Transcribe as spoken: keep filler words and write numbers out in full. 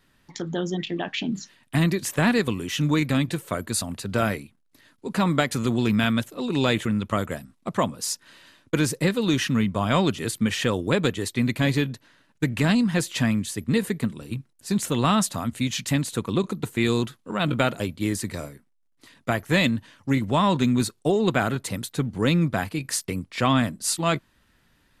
of those introductions. And it's that evolution we're going to focus on today. We'll come back to the woolly mammoth a little later in the program, I promise. But as evolutionary biologist Michelle Webber just indicated, the game has changed significantly since the last time Future Tense took a look at the field around about eight years ago. Back then, rewilding was all about attempts to bring back extinct giants like